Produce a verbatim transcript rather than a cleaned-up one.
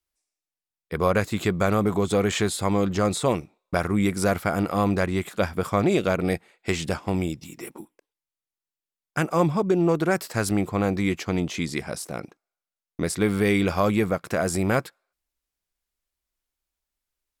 عبارتی که بنا به گزارش ساموئل جانسون بر روی یک ظرف انعام در یک قهوه‌خانه قرن هجدهمی دیده بود. انعام‌ها به ندرت تضمین کننده چنین چیزی هستند. مثل ویل‌های وقت عزیمت